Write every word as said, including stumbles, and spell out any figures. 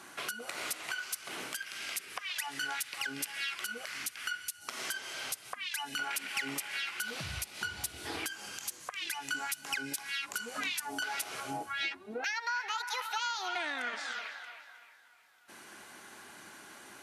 I'ma make you famous.